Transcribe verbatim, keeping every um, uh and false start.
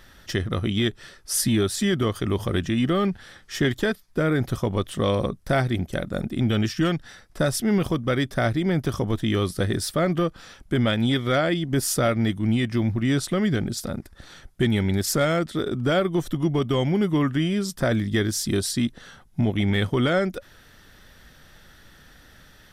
چهره‌های سیاسی داخل و خارج ایران شرکت در انتخابات را تحریم کردند. این دانشجویان تصمیم خود برای تحریم انتخابات یازده اسفند را به معنی رأی به سرنگونی جمهوری اسلامی دانستند. بنیامین صدر در گفتگو با دامون گلریز، تحلیلگر سیاسی مقیم هلند،